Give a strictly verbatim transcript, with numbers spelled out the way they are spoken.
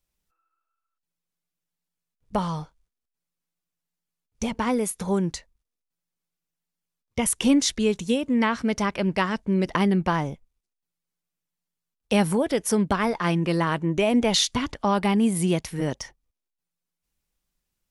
Ball. Der Ball ist rund. Das Kind spielt jeden Nachmittag im Garten mit einem Ball. Er wurde zum Ball eingeladen, der in der Stadt organisiert wird.